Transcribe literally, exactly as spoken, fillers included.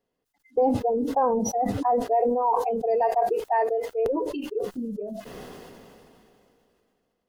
Desde entonces alternó entre la capital del Perú y Trujillo.